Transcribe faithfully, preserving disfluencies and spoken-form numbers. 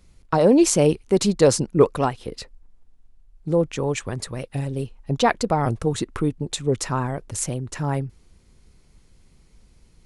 I only say that he doesn't look like it." Lord George went away early, and Jack De Baron thought it prudent to retire at the same time.